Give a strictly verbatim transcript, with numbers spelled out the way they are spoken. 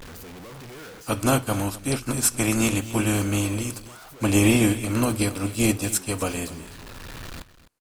Однако мы успешно искоренили полиомиелит, малярию и многие другие детские болезни.